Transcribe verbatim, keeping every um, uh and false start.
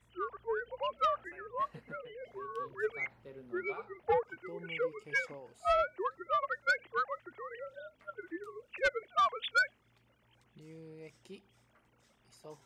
最近使ってるのが糸塗り化粧水。乳液、イソフ